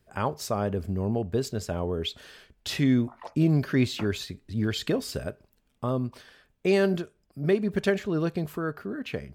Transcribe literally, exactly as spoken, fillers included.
outside of normal business hours to increase your your skill set, um, and maybe potentially looking for a career change.